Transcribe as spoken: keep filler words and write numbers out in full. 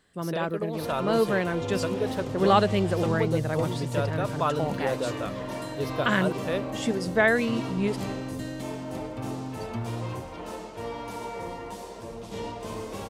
Mom and dad were going to come over, and I was just, there were a lot of things that were worrying me that I wanted to sit down and kind of talk out. And she was very used.